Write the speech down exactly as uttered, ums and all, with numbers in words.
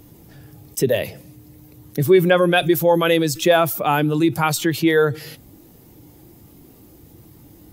today. If we've never met before, my name is Jeff. I'm the lead pastor here.